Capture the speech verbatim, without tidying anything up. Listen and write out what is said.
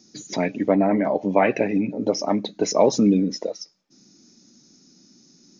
Zeit übernahm er auch weiterhin das Amt des Außenministers.